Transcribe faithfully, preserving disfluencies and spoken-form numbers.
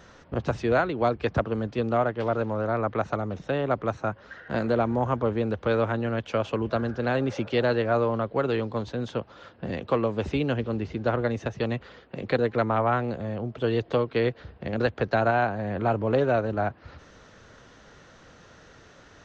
nuestra ciudad, al igual que está prometiendo ahora que va a remodelar la Plaza La Merced, la Plaza de las Monjas. Pues bien, después de dos años no ha hecho absolutamente nada y ni siquiera ha llegado a un acuerdo y a un consenso eh, con los vecinos y con distintas organizaciones eh, que reclamaban eh, un proyecto que eh, respetara eh, la arboleda de la